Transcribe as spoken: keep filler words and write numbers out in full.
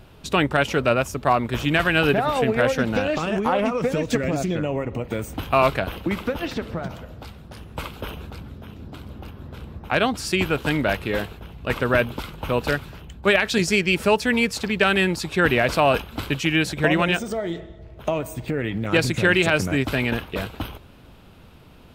Just doing pressure though, that's the problem, because you never know the difference no, between pressure and that. I, I have a filter, I just need to know where to put this. Oh, okay. We finished the pressure. I don't see the thing back here, like the red filter. Wait, actually, Z, the filter needs to be done in security. I saw it. Did you do the security oh, one this yet? Is already... Oh, it's security. No. Yeah, security has the thing in it. Yeah.